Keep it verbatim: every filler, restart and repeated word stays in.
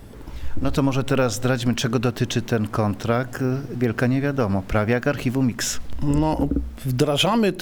No to może teraz zdradźmy, czego dotyczy ten kontrakt. Wielka niewiadomo, prawie jak archiwum X. No, wdrażamy